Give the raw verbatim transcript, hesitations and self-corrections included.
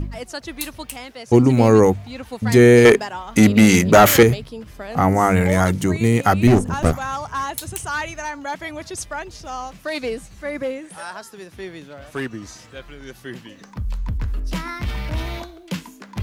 Olúmọ jẹ́ ibi ìgbafẹ́ àwọn arìnrìn-àjò ní Abẹ́òkúta. The society that I'm repping, which is French, so freebies, freebies. Uh, it has to be the freebies, right? Freebies, definitely the freebies.